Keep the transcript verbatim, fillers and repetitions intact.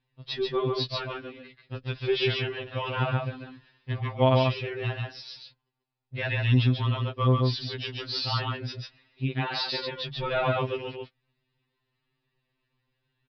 Two boats by the lake, but the fishermen had gone out and were washing their nets. Getting into one of the boats, which was Simon's, he asked him to put out a little.